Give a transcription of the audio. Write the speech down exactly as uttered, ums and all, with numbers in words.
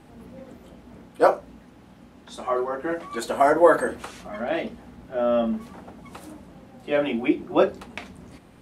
Yep. Just a hard worker? Just a hard worker. All right. Um, do you have any weak, what